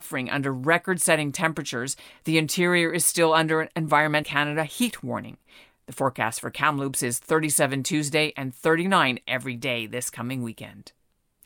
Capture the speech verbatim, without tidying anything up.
suffering under record-setting temperatures, the interior is still under an Environment Canada heat warning. The forecast for Kamloops is thirty-seven Tuesday and thirty-nine every day this coming weekend.